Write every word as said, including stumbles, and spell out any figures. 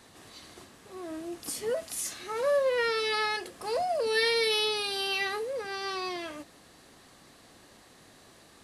I'm too tired. Go away.